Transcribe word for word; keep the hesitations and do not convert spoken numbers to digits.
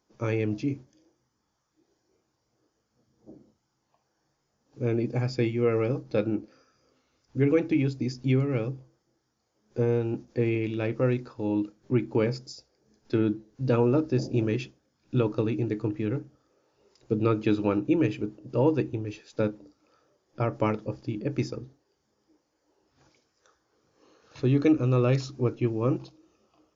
I M G, and it has a U R L. Then we're going to use this U R L and a library called requests to download this image locally in the computer, but not just one image, but all the images that are part of the episode. So you can analyze what you want